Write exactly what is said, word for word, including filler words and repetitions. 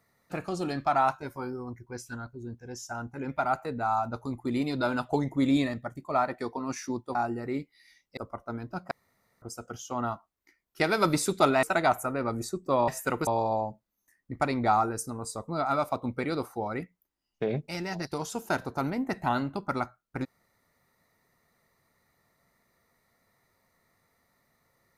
Altre cose le ho imparate, poi anche questa è una cosa interessante, le ho imparate da, da coinquilini o da una coinquilina in particolare che ho conosciuto a Cagliari, e appartamento a Cagliari. Questa persona che aveva vissuto all'estero, ragazza aveva vissuto all'estero, questo, mi pare in Galles, non lo so, aveva fatto un periodo fuori, sì. E lei ha detto: ho sofferto talmente tanto per la... Per